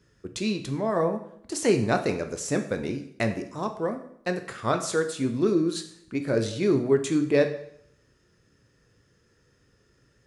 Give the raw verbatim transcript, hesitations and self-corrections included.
Tea tomorrow, to say nothing of the symphony and the opera and the concerts you lose because you were too dead